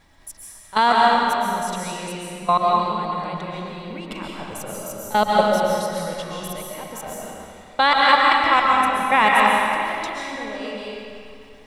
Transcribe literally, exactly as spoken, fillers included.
Of Mysteries, Volume one, by doing recap episodes of those first original six episodes. But as my podcast progressed,